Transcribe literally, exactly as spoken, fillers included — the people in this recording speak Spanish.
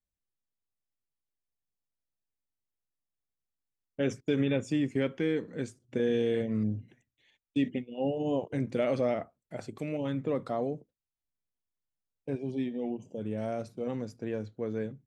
Este, mira, sí, fíjate, este, sí, que no entrar, o sea, así como entro a cabo, eso sí, me gustaría estudiar una maestría después de.